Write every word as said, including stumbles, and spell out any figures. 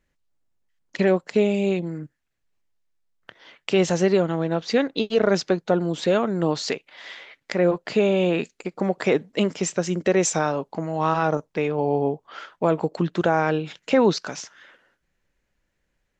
Creo que, mm, que esa sería una buena opción. Y respecto al museo, no sé. Creo que, que como que en qué estás interesado, como arte o, o algo cultural. ¿Qué buscas?